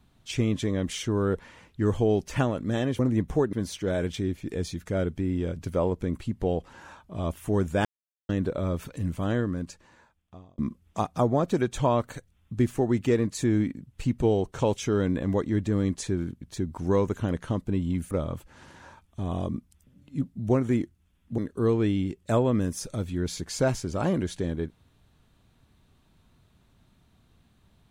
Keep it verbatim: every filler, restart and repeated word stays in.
changing, I'm sure, your whole talent management. One of the important strategies is you've got to be uh, developing people uh, for that kind of environment. Um, I-, I wanted to talk, before we get into people, culture, and, and what you're doing to, to grow the kind of company you've of. Um, you, one of the one early elements of your success, as I understand it,